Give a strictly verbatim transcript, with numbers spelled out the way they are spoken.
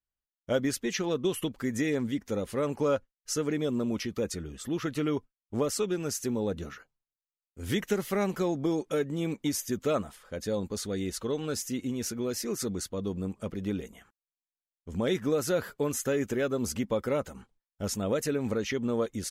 обеспечила доступ к идеям Виктора Франкла современному читателю и слушателю, в особенности молодежи. Виктор Франкл был одним из титанов, хотя он по своей скромности и не согласился бы с подобным определением. В моих глазах он стоит рядом с Гиппократом, основателем врачебного искусства,